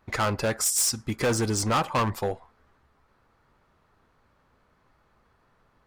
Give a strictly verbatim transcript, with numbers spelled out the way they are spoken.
contexts because it is not harmful.